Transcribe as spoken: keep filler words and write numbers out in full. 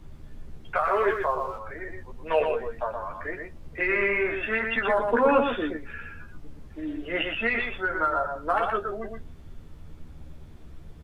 второй палаты, новой палаты. И все эти вопросы, естественно, надо будет